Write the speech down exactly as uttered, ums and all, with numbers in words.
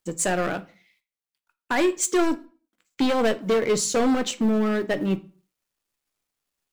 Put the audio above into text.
et cetera. I still feel that there is so much more that need,